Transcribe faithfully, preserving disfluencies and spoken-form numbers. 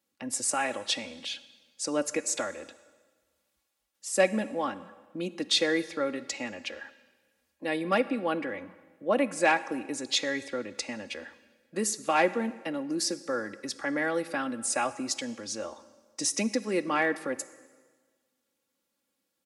and societal change. So let's get started. Segment one, meet the cherry-throated tanager. Now you might be wondering, what exactly is a cherry-throated tanager? This vibrant and elusive bird is primarily found in southeastern Brazil, distinctively admired for its